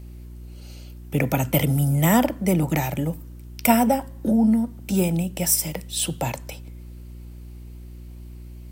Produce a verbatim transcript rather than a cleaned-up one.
Pero para terminar de lograrlo, cada uno tiene que hacer su parte.